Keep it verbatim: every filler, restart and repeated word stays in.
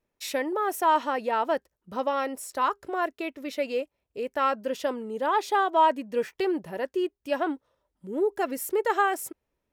षण्मासाः यावत् भवान् स्टाक् मार्केट् विषये एतादृशं निराशावादिदृष्टिं धरतीत्यहं मूकविस्मितः अस्मि।